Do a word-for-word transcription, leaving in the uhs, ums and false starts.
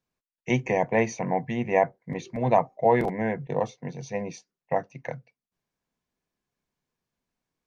IKEA Place on mobiiliäpp, mis muudab koju mööbli ostmise senist praktikat.